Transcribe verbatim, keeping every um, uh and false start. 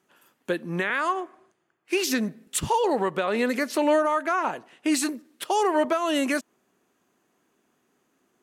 But now he's in total rebellion against the Lord our God. He's in total rebellion against